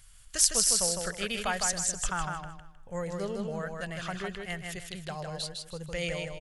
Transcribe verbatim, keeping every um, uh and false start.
This was sold for eighty-five cents a pound, or a little more than one hundred fifty dollars for the bale.